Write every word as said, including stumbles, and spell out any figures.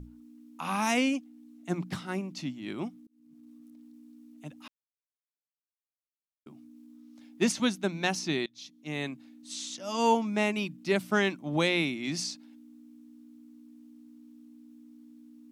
I am kind to you, and I This was the message in so many different ways.